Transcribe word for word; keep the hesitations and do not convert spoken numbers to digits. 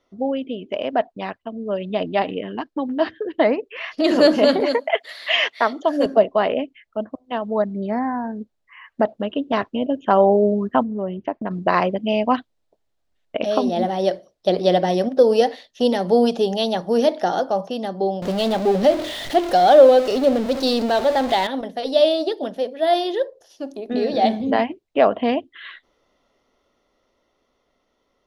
vui thì sẽ bật nhạc xong rồi nhảy nhảy lắc mông đó đấy, kiểu thế. Tắm xong rồi quẩy quẩy ấy, còn hôm nào buồn thì á, bật mấy cái nhạc nghe nó sầu xong rồi chắc nằm dài ra nghe quá, sẽ Ê, vậy không. là bà giống vậy, là- vậy là bà giống tôi á, khi nào vui thì nghe nhạc vui hết cỡ, còn khi nào buồn thì nghe nhạc buồn hết hết cỡ luôn á. Kiểu như mình phải chìm vào cái tâm trạng đó, mình phải dây dứt, mình phải rây rứt kiểu Ừ, kiểu ừ, vậy. đấy kiểu thế.